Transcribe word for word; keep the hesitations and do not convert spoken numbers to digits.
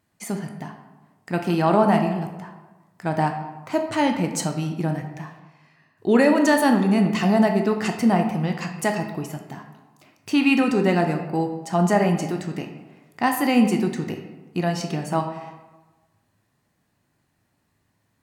치솟았다. 그렇게 여러 날이 흘렀다. 그러다 태팔대첩이 일어났다. 오래 혼자 산 우리는 당연하게도 같은 아이템을 각자 갖고 있었다. 티비도 두 대가 되었고 전자레인지도 두 대, 가스레인지도 두 대, 이런 식이어서